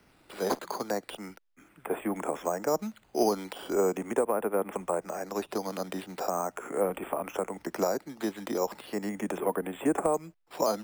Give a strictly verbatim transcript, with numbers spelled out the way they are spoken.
Westconnecten des Jugendhaus Weingarten und äh, die Mitarbeiter werden von beiden Einrichtungen an diesem Tag äh, die Veranstaltung begleiten. Wir sind die auch diejenigen, die das organisiert haben. Vor allem